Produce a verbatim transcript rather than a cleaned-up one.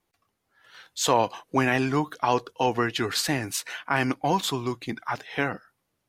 So when I look out over your sands, I am also looking at her.